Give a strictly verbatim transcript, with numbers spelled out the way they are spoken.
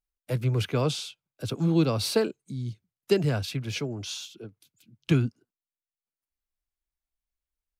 at vi måske også altså udrydder os selv i den her civilisations øh, død?